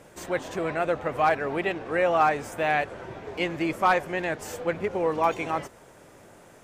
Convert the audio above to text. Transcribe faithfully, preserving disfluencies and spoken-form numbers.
Switched to another provider. We didn't realize that in the five minutes when people were logging on